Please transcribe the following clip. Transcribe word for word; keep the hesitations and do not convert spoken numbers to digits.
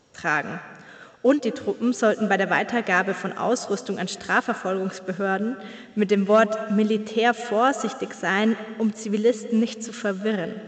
tragen. Und die Truppen sollten bei der Weitergabe von Ausrüstung an Strafverfolgungsbehörden mit dem Wort Militär vorsichtig sein, um Zivilisten nicht zu verwirren.